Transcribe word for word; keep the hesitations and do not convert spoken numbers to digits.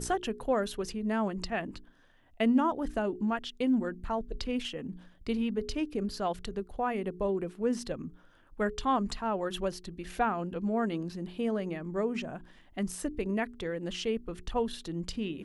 such a course was he now intent, and not without much inward palpitation did he betake himself to the quiet abode of wisdom, where Tom Towers was to be found o' mornings inhaling ambrosia and sipping nectar in the shape of toast and tea.